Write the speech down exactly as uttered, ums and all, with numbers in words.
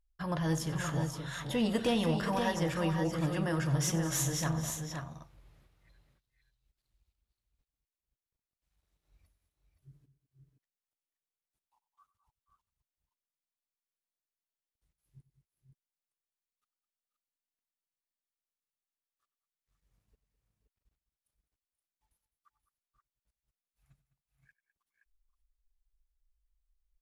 看过他的解说，就一个电影我看过他的解说以后，我可能就没有什么新的思想思想了。